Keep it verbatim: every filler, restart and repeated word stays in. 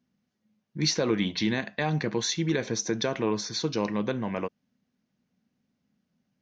Vista l'origine, è anche possibile festeggiarlo lo stesso giorno del nome locale.